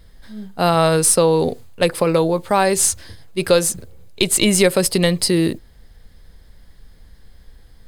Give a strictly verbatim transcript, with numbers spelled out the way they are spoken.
Mm. Uh, so like for lower price, because it's easier for students to